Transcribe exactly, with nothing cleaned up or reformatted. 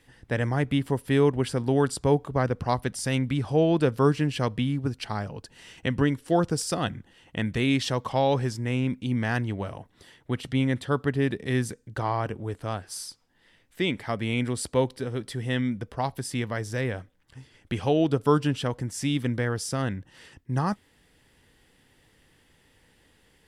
that it might be fulfilled which the Lord spoke by the prophet, saying, Behold, a virgin shall be with child, and bring forth a son, and they shall call his name Emmanuel, which being interpreted is God with us. Think how the angel spoke to, to him the prophecy of Isaiah. Behold, a virgin shall conceive and bear a son, not